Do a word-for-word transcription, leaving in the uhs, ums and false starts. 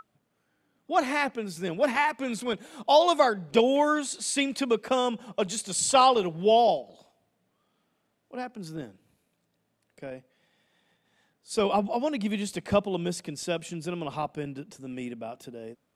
What happens then? What happens when all of our doors seem to become a, just a solid wall? What happens then? Okay. So I, I want to give you just a couple of misconceptions, and I'm going to hop into to the meat about today.